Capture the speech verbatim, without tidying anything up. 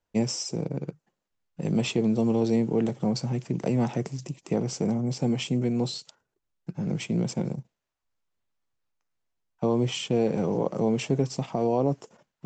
ناس آه، ماشية بنظام اللي هو زي ما بقول لك، لو مثلا هكتب أي مع الحاجات اللي تكتبها، بس لو مثلا ماشيين بالنص، احنا ماشيين مثلا. هو مش هو, هو مش فكرة صح أو غلط،